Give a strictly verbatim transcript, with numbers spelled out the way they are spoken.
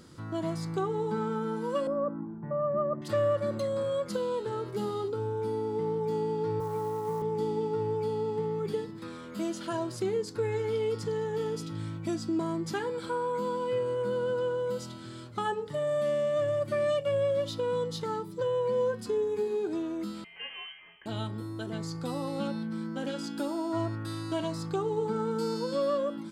Let us go up to the mountain of the Lord. His house is greatest, his mountain highest, and every nation shall flow to him. Come, let us go up, let us go up, let us go up.